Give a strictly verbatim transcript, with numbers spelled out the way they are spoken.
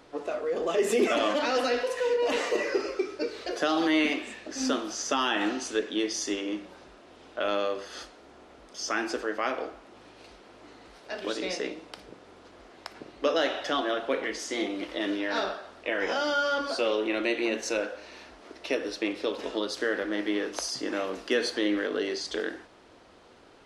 without realizing. Oh. I was like, what's going on? Tell me some signs that you see of signs of revival. What do you see? But like, tell me like what you're seeing in your oh. area. Um, so, you know, maybe it's a kid that's being filled with the Holy Spirit, or maybe it's, you know, gifts being released, or...